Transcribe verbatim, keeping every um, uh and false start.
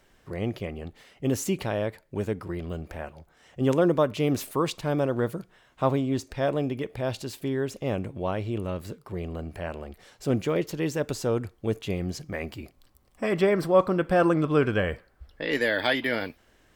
Grand Canyon, in a sea kayak with a Greenland paddle. And you'll learn about James' first time on a river, how he used paddling to get past his fears, and why he loves Greenland paddling. So enjoy today's episode with James Mahnke. Hey James, welcome to Paddling the Blue today. Hey there, how you doing?